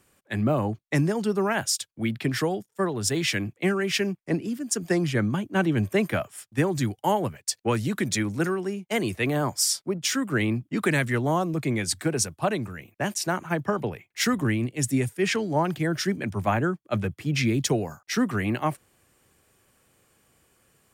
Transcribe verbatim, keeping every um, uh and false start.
and mow, and they'll do the rest. Weed control, fertilization, aeration, and even some things you might not even think of. They'll do all of it, while you can do literally anything else. With TruGreen, you can have your lawn looking as good as a putting green. That's not hyperbole. TruGreen is the official lawn care treatment provider of the P G A Tour. TruGreen offers